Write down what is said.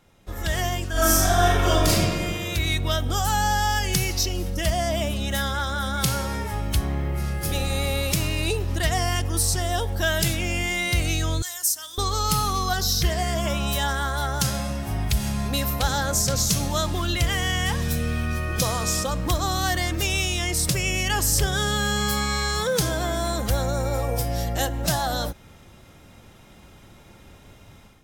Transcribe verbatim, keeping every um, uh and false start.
Vem dançar comigo a noite inteira, me entrega o seu carinho nessa lua cheia, me faça sua mulher, nosso amor é minha inspiração, é pra